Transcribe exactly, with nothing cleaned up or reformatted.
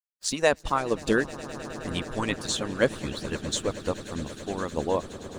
See that pile of dirt? And he pointed to some refuse that had been swept up from the floor of the loft.